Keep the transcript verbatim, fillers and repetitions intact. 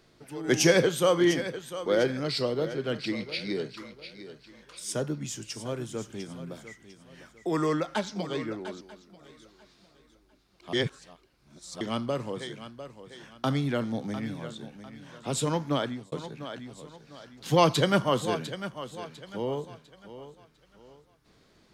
به چه حسابی؟ باید اینا شهادت بدن که این چیه؟ صد و بیست و چهار هزار پیغمبر اولوالعزم و غیر اولوالعزم پیغمبر حاضر، امیرالمؤمنین حاضر، حسن بن علی حاضر، فاطمه حاضر. خب